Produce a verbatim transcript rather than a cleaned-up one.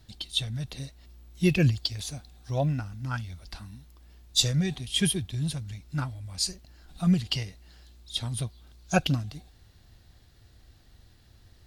제메테 이탈리케서 롬나 나여바탕 제메데 추수 된섭리 나와마세 아메리케 장소 애틀란틱